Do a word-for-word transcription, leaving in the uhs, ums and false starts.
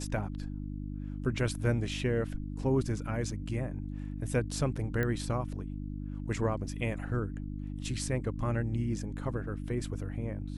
stopped, for just then the sheriff closed his eyes again and said something very softly, which Robin's aunt heard, and she sank upon her knees and covered her face with her hands.